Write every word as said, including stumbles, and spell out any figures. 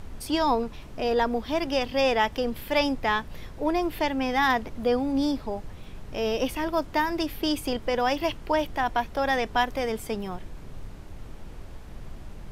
Eh, la mujer guerrera que enfrenta una enfermedad de un hijo, eh, es algo tan difícil, pero hay respuesta, pastora, de parte del Señor.